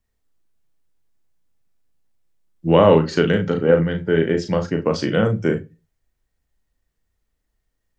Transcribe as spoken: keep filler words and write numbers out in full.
Wow, excelente, realmente es más que fascinante.